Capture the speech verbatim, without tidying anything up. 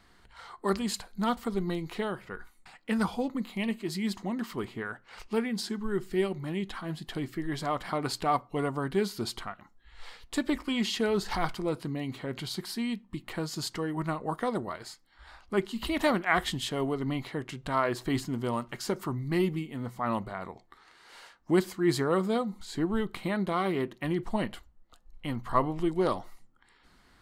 Or at least, not for the main character. And the hold mechanic is used wonderfully here, letting Subaru fail many times until he figures out how to stop whatever it is this time. Typically, shows have to let the main character succeed because the story would not work otherwise. Like, you can't have an action show where the main character dies facing the villain, except for maybe in the final battle. With ReZero, though, Subaru can die at any point, and probably will.